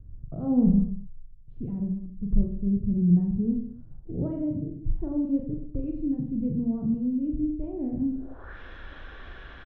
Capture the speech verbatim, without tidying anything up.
"Oh," she added reproachfully, turning to Matthew, "why didn't you tell me at the station that you didn't want me and leave me there?"